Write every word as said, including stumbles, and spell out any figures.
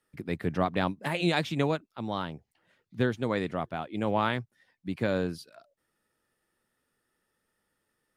they could drop down. Actually, you know what? I'm lying. There's no way they drop out. You know why? Because